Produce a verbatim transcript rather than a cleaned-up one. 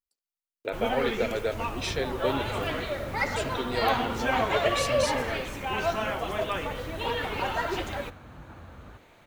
La parole est à Madame Michèle Bonnefond, pour soutenir l'amendement numéro cinq cent vingt.